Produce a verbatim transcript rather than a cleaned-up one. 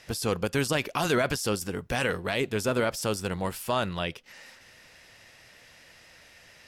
episode, but there's like other episodes that are better, right? There's other episodes that are more fun. Like,